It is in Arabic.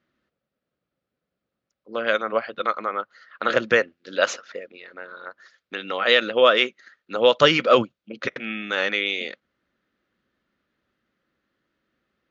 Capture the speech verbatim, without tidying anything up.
والله أنا الواحد أنا أنا أنا أنا غلبان للأسف يعني، أنا من النوعية اللي هو إيه، إن هو طيب أوي، ممكن يعني